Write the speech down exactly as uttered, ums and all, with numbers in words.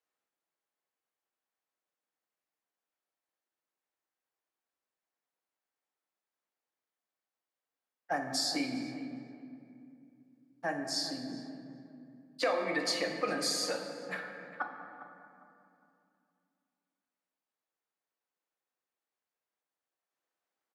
叹气，叹气，教育的钱不能省。